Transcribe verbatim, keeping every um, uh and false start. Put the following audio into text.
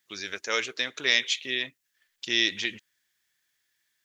Inclusive, até hoje eu tenho cliente que, que de,